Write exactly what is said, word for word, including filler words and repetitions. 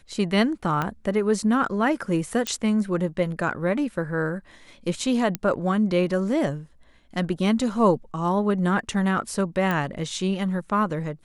She then thought that it was not likely such things would have been got ready for her if she had but one day to live, and began to hope all would not turn out so bad as she and her father had